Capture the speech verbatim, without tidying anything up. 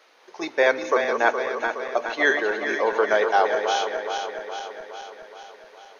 Banned from the network appear during the overnight hours.